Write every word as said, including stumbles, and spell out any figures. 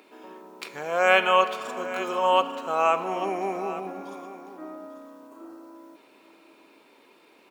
qu'est notre grand amour.